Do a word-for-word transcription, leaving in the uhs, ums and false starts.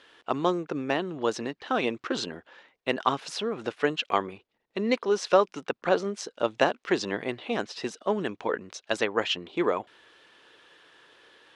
Among the men was an Italian prisoner, an officer of the French army, and Nicholas felt that the presence of that prisoner enhanced his own importance as a Russian hero.